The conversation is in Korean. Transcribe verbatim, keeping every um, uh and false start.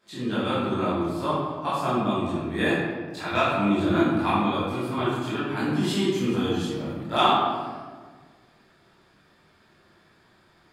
침자가 늘어남으로써 확산 방지를 위해 자가격리자는 다음과 같은 생활수칙을 반드시 준수해 주시기 바랍니다.